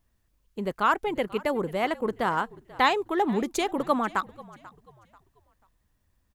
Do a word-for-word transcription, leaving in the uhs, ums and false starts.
இந்த கார்பெண்டர் கிட்ட ஒரு வேல குடுத்தா டைம்குள்ள முடிச்சே குடுக்க மாட்டான்.